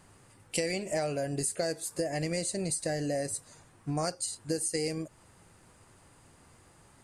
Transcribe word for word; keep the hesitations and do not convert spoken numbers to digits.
Kevin Eldon describes the animation style as "much the same".